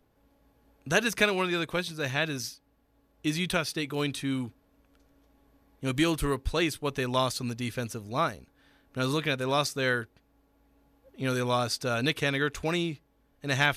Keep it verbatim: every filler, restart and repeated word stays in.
that is kind of one of the other questions I had is, is Utah State going to, you know, be able to replace what they lost on the defensive line? And I was looking at, they lost their, you know, they lost uh, Nick Henniger, twenty and a half